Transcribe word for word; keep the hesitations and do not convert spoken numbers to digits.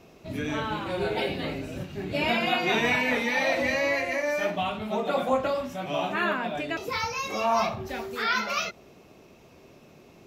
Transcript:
Photo photo हाँ ठीक है।